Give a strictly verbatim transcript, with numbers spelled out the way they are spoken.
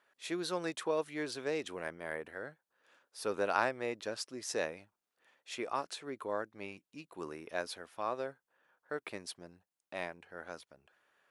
She was only twelve years of age when I married her, so that I may justly say, she ought to regard me equally as her father, her kinsman, and her husband.